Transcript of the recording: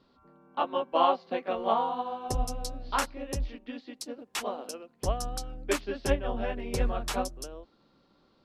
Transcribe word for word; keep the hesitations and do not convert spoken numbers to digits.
I'm a boss, take a loss. I could introduce you to the plug. Bitch, this ain't no Henny in my cup.